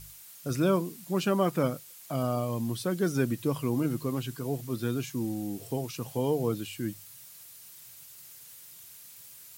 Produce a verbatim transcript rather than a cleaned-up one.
אז לאור, כמו שאמרת, המושג הזה, ביטוח לאומי וכל מה שכרוך בו, זה איזשהו חור שחור, או איזשהו